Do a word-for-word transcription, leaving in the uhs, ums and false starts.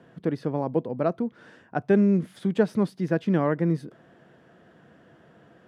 ktorý sa volá bod obratu a ten v súčasnosti začína organizovať